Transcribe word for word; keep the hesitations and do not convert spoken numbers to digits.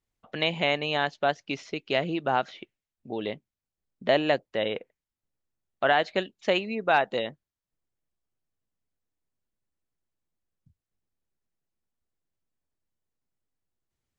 अपने है नहीं आसपास, किससे क्या ही भाव से बोले। डर लगता है। और आजकल सही भी बात है।